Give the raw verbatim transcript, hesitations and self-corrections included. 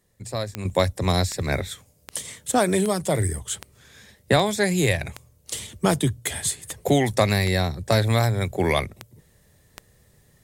Sai sinut vaihtamaan S-Mersu. Sain niin hyvän tarjouksen. Ja on se hieno. Mä tykkään siitä. Kultainen ja, tai se on vähän sellainen kullan